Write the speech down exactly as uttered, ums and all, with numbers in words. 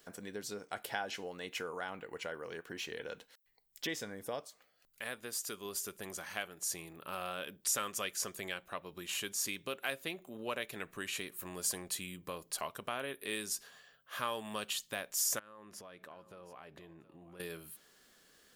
Anthony, there's a, a casual nature around it, which I really appreciated. Jason, any thoughts? Add this to the list of things I haven't seen. Uh, it sounds like something I probably should see, but I think what I can appreciate from listening to you both talk about it is how much that sounds like, although I didn't live